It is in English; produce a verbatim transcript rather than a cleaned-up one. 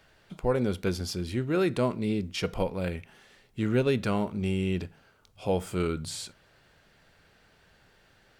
supporting those businesses. You really don't need Chipotle. You really don't need Whole Foods.